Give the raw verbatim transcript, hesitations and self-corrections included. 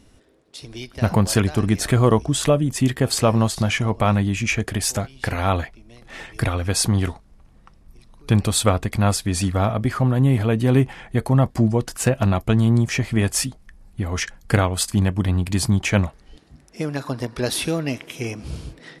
Na konci liturgického roku slaví církev slavnost našeho Pána Ježíše Krista, krále, krále vesmíru. Tento svátek nás vyzývá, abychom na něj hleděli jako na původce a naplnění všech věcí, jehož království nebude nikdy zničeno.